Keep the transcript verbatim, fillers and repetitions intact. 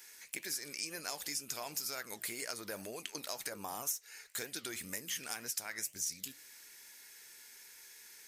Gibt es in Ihnen auch diesen Traum zu sagen, okay, also der Mond und auch der Mars könnte durch Menschen eines Tages besiedelt?